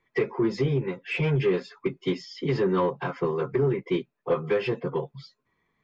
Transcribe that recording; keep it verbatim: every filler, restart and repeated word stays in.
The cuisine changes with the seasonal availability of vegetables.